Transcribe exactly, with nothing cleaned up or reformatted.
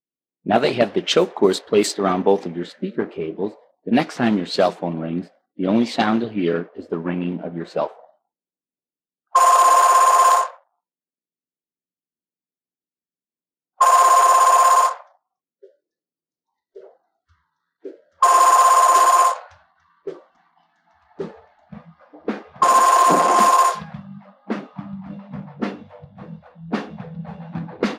Now that you have the choke cords placed around both of your speaker cables, the next time your cell phone rings, the only sound you'll hear is the ringing of your cell phone.